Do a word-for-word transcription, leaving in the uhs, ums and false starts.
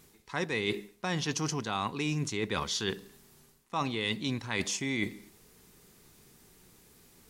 台北办事处处长厉英杰表示，放眼印太区域，